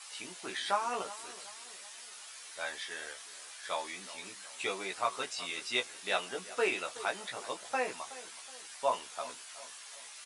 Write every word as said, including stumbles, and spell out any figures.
廷会杀了自己，但是邵云亭却为他和姐姐两人备了盘缠和快马，放他们